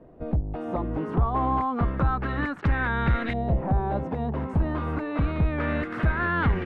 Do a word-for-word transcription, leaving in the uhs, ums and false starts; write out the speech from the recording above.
Something's wrong about this town. It has been since the year it found.